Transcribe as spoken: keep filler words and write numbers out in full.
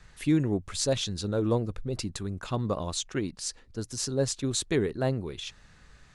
Funeral processions are no longer permitted to encumber our streets. Does the celestial spirit languish?